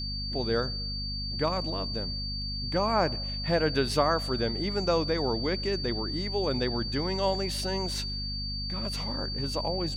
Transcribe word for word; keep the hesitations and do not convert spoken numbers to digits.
people there, God loved them. God had a desire for them. Even though they were wicked, they were evil, and they were doing all these things, God's heart has always